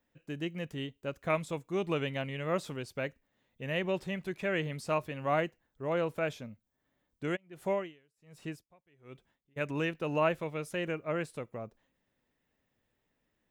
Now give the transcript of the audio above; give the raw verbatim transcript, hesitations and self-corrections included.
The dignity that comes of good living and universal respect enabled him to carry himself in right, royal fashion. During the four years since his puppyhood, he had lived the life of a sated aristocrat.